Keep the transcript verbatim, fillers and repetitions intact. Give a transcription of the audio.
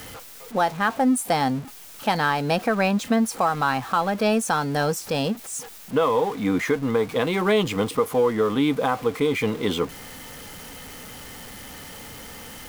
What happens then? Can I make arrangements for my holidays on those dates? No, you shouldn't make any arrangements before your leave application is approved.